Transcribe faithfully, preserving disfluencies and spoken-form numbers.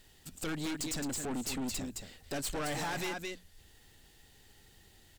thirty-eight to ten to forty-two to ten. That's where I have it.